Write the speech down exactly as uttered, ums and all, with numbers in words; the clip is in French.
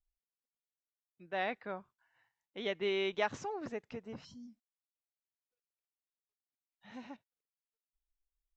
D'accord. Et il y a des garçons ou vous êtes que des filles?